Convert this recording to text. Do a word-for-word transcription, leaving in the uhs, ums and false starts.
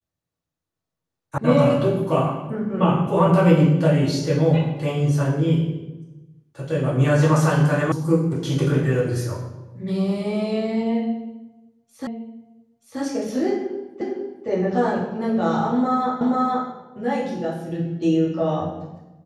だからどこか、うんうん。まあ、ご飯食べに行ったりしても、店員さんに、例えば宮島さん行かれます？すごく聞いてくれるんですよ。ねえ。さ、確かにそれってなかな、なんかあんま、あんまない気がするっていうか、